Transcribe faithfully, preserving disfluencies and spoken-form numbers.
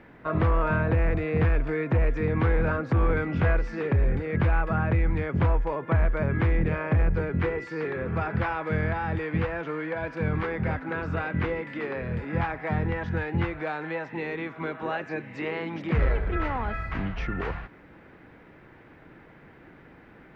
Олени, эльфы, дети, мы танцуем джерси. Не говори мне фо-фо, пепе, меня это бесит. Пока вы оливье жуете, мы как на забеге. Я, конечно, не ганвест, мне рифмы платят деньги. Что ты принес? Ничего.